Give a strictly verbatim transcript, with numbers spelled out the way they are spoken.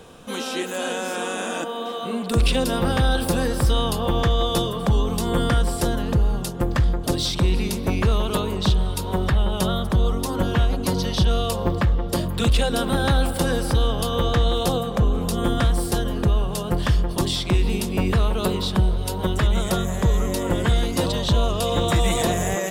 میشینه دو کلمه حرف صاف قربون از سرگاه خوشگلی بیارایشم قربون رنگ چشات دو کلمه حرف صاف قربون از سرگاه خوشگلی بیارایشم